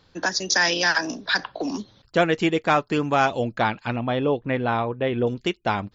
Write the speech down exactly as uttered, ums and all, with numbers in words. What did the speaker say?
ตัดสินใจอย่างผัดกุมเจ้าหน้าที่ได้กล่าวเตือนว่าองค์การอนามัยโลกในลาวได้ลงติดตาม